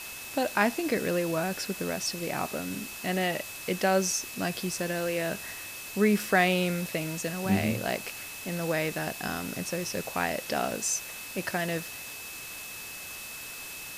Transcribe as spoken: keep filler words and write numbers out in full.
But I think it really works with the rest of the album, and it it does, like you said earlier, reframe things in a way, mm-hmm. like in the way that um, It's Oh So Quiet does. It kind of